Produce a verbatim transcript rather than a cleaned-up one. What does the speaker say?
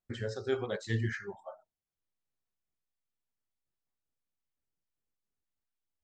角色最后的结局是如何的？